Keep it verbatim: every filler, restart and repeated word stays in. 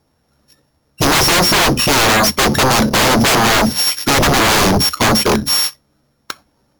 He was also a key and outspoken at all-the-North Freedom Alliance concerts.